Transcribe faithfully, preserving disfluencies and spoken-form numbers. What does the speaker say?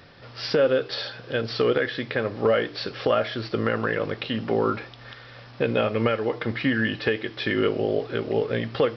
set it, and so it actually kind of writes, it flashes the memory on the keyboard, and now no matter what computer you take it to, it will, it will, and you plug